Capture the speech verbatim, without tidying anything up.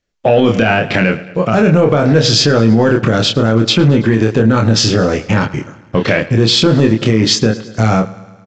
all of that kind of... Well, I don't know about necessarily more depressed, but I would certainly agree that they're not necessarily happier. Okay. It is certainly the case that uh,